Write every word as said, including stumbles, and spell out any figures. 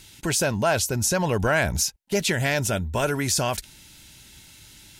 percent less than similar brands. Get your hands on buttery soft